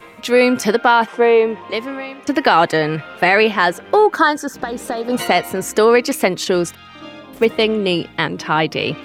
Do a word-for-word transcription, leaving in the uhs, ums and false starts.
Room to the bathroom, living room to the garden. Very has all kinds of space-saving sets and storage essentials. Everything neat and tidy.